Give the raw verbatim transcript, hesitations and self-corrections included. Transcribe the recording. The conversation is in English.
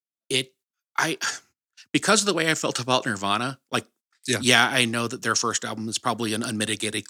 it, I, because of the way I felt about Nirvana, like, yeah, yeah I know that their first album is probably an unmitigated